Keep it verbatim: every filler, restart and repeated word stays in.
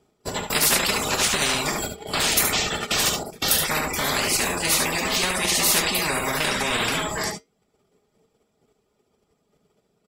Rapaz, eu ainda não tinha visto isso aqui não, mas é bom, né?